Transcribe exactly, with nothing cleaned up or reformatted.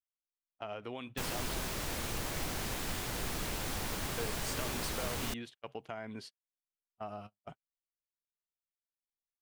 Uh, the one the stun spell he used a couple times. Uh,